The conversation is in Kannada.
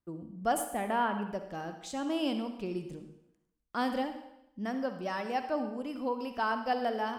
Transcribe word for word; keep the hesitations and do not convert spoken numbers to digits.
ಬಸ್ ತಡಾ ಆಗಿದ್ದಕ್ಕ ಕ್ಷಮೆ ಏನೋ ಕೇಳಿದ್ರು. ಆದ್ರ ನಂಗ ವ್ಯಾಳ್ಯಾಕ ಊರಿಗ್ ಹೋಗ್ಲಿಕ್ ಆಗಲ್ಲಲಾ.